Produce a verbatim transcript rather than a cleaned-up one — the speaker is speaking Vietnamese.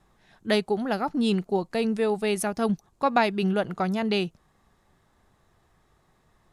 Đây cũng là góc nhìn của kênh vê o vê Giao thông qua bài bình luận có nhan đề